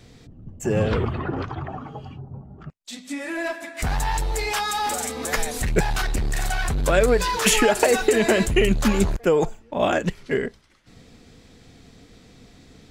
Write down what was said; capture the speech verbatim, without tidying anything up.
So. Why would you try it underneath the water?